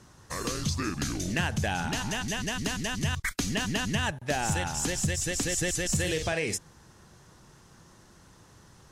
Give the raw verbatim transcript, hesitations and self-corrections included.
Nada, na, na, na, na, na, na, na, nada se, se, se, se, se, se, se le parece.